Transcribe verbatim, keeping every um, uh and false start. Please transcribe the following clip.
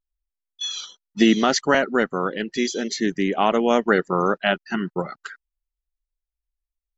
The Muskrat River empties into the Ottawa River at Pembroke.